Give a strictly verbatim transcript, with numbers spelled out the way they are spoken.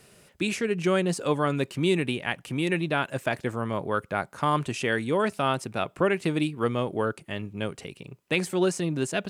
Be sure to join us over on the community at community dot effective remote work dot com to share your thoughts about productivity, remote work, and note-taking. Thanks for listening to this episode.